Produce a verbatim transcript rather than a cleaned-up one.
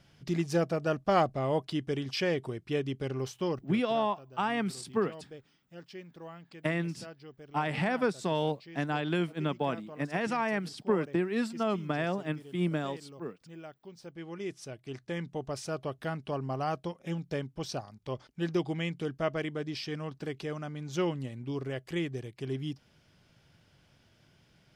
Utilizzata dal Papa, occhi per il cieco e piedi per lo storpio. We are, I am spirit, and I have a soul, and I live in a body. And as I am spirit, there is no male and female spirit. Nella consapevolezza che il tempo passato accanto al malato è un tempo santo. Nel documento il Papa ribadisce inoltre che è una menzogna indurre a credere che le vite